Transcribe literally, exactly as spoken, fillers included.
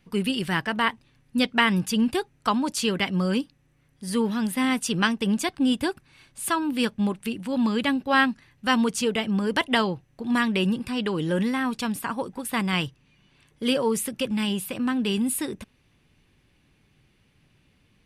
Quý vị và các bạn, Nhật Bản chính thức có một triều đại mới. Dù hoàng gia chỉ mang tính chất nghi thức, song việc một vị vua mới đăng quang và một triều đại mới bắt đầu cũng mang đến những thay đổi lớn lao trong xã hội quốc gia này. Liệu sự kiện này sẽ mang đến sự